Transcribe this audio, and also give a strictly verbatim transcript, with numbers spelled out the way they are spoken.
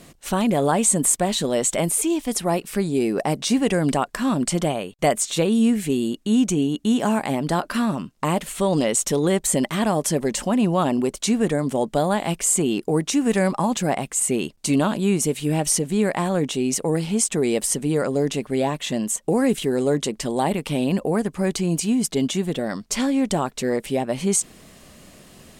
Find a licensed specialist and see if it's right for you at Juvederm dot com today. That's J U V E D E R M dot com. Add fullness to lips in adults over twenty-one with Juvederm Volbella X C or Juvederm Ultra X C. Do not use if you have severe allergies or a history of severe allergic reactions, or if you're allergic to lidocaine or the proteins used in Juvederm. Tell your doctor if you have a history.